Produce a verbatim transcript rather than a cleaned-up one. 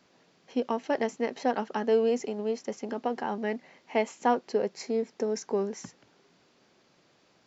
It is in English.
he offered A snapshot of other ways in which the Singapore Government has sought to achieve those goals